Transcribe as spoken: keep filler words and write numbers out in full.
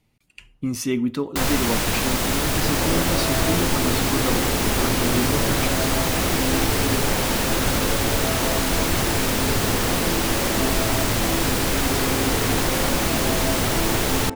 In seguito la vedova precedentemente sepolta si esprime per la seconda volta, anche la vedova Francesca.